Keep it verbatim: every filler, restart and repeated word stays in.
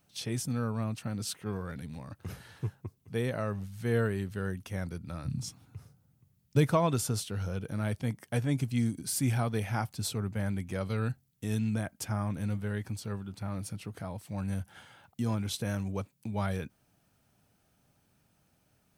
chasing her around trying to screw her anymore. They are very, very candid nuns. They call it a sisterhood, and I think I think if you see how they have to sort of band together in that town, in a very conservative town in Central California, you'll understand what why it